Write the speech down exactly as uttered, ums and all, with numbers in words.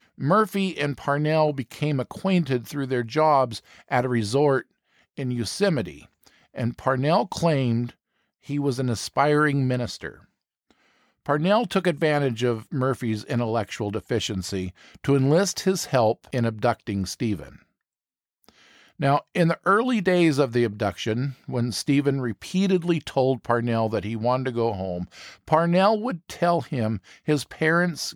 Murphy and Parnell became acquainted through their jobs at a resort in Yosemite, and Parnell claimed he was an aspiring minister. Parnell took advantage of Murphy's intellectual deficiency to enlist his help in abducting Stephen. Now, in the early days of the abduction, when Stephen repeatedly told Parnell that he wanted to go home, Parnell would tell him his parents